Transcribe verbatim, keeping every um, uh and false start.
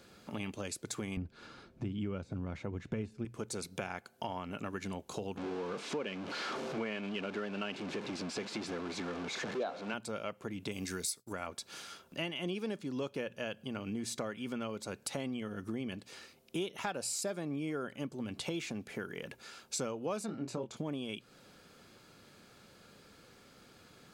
in place between the U S and Russia, which basically puts us back on an original Cold War footing when, you know, during the nineteen fifties and sixties there were zero restrictions. Yeah. And that's a, a pretty dangerous route. And and even if you look at, at, you know, New START, even though it's a ten-year agreement, it had a seven-year implementation period. So it wasn't until twenty eighteen